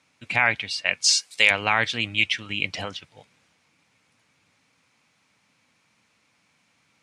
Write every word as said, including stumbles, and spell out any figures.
In character sets, they are largely mutually intelligible.